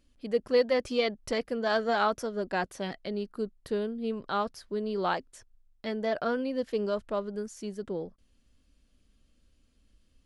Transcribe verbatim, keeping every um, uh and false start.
He declared that he had taken the other out of the gutter, and he could turn him out when he liked, and that only the finger of Providence sees it all.